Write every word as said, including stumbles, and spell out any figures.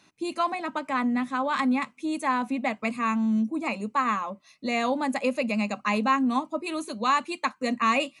พี่ก็ไม่รับประกันนะคะว่าอันเนี้ยพี่จะฟีดแบ็กไปทางผู้ใหญ่หรือเปล่า แล้วมันจะเอฟเฟกต์ยังไงกับไอซ์บ้างเนาะ เพราะพี่รู้สึกว่าพี่ตักเตือนไอซ์